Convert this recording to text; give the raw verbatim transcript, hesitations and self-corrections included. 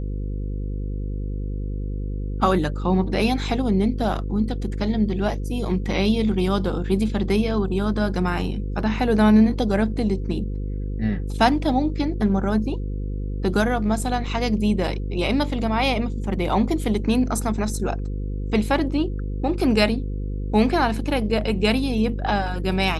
هقول لك، هو مبدئيا حلو ان انت وانت بتتكلم دلوقتي قمت قايل رياضه اوريدي فرديه ورياضه جماعيه، فده حلو، ده معناه ان انت جربت الاتنين. امم. فانت ممكن المره دي تجرب مثلا حاجه جديده، يا اما في الجماعيه يا اما في الفرديه، او ممكن في الاتنين اصلا في نفس الوقت. في الفردي ممكن جري، وممكن على فكره الج- الجري يبقى جماعي.